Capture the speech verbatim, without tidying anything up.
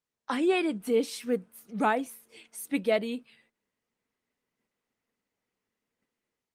I ate a dish with rice, spaghetti